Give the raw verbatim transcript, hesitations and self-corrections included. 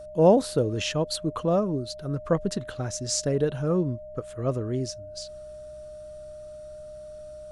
Also, the shops were closed and the propertied classes stayed at home, but for other reasons.